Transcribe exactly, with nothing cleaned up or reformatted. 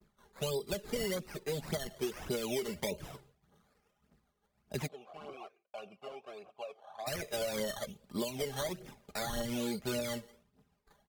So let's see what's inside this uh, wooden box. As you can see, uh, the breaker is quite high, uh, long in height, and uh,